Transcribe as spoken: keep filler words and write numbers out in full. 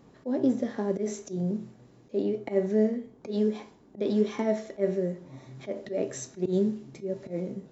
What is the hardest thing that you ever that you that you have ever had to explain to your parents